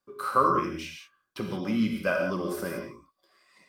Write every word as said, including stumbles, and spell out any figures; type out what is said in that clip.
courage to believe that little thing.